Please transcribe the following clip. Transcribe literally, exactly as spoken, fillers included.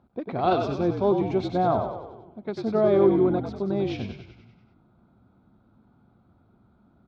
Because, as I told you just now, I consider I owe you an explanation.